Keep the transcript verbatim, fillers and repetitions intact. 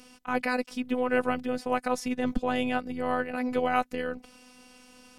I gotta keep doing whatever I'm doing so like I'll see them playing out in the yard and I can go out there and